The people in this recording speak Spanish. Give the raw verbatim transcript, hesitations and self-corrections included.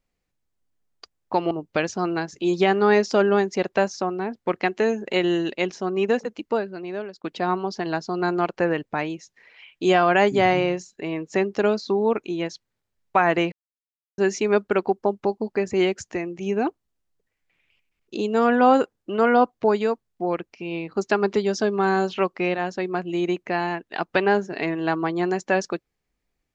como personas y ya no es solo en ciertas zonas, porque antes el, el sonido, ese tipo de sonido lo escuchábamos en la zona norte del país y ahora ya Ujú. es en centro, sur y es parejo. Entonces sí me preocupa un poco que se haya extendido y no lo, no lo apoyo porque justamente yo soy más rockera, soy más lírica. Apenas en la mañana estaba escuchando